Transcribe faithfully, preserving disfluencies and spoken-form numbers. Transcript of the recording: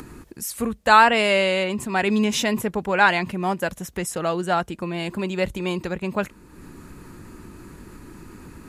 sfruttare, insomma, reminiscenze popolari. Anche Mozart spesso l'ha usati come, come divertimento, perché in qualche